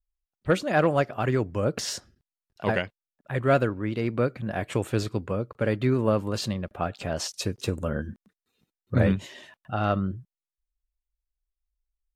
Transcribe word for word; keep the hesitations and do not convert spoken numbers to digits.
personally, I don't like audiobooks. Okay. I, I'd rather read a book, an actual physical book, but I do love listening to podcasts to, to learn. Right. Mm-hmm. Um,